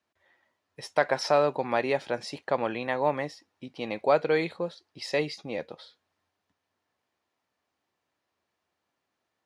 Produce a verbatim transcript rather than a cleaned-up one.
Está casado con María Francisca Molina Gómez y tiene cuatro hijos y seis nietos.